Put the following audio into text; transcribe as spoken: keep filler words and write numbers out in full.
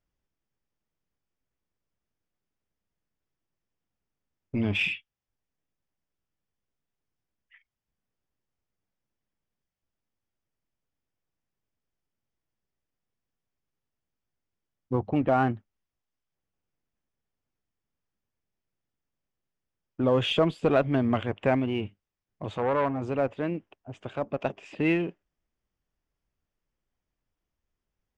ماشي. بكون جعان. لو الشمس طلعت من المغرب تعمل ايه؟ اصورها وانزلها ترند، استخبى تحت السرير.